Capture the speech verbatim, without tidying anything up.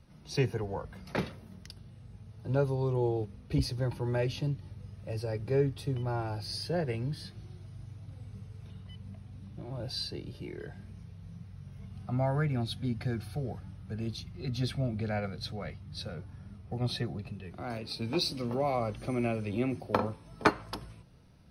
see if it'll work. Another little piece of information, as I go to my settings, let's see here. I'm already on speed code four, but it, it just won't get out of its way. So we're gonna see what we can do. All right, so this is the rod coming out of the M core.